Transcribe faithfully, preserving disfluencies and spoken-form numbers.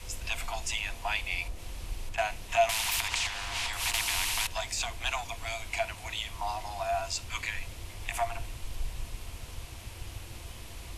It's the difficulty in mining. That that'll affect your, your payback. But like, so middle of the road, kind of what do you model as, okay, if I'm gonna